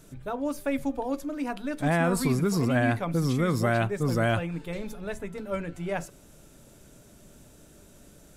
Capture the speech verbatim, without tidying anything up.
That was faithful, but ultimately had little to no reason was, this for was any air. newcomers this to choose was, watching this, this over playing the games unless they didn't own a D S.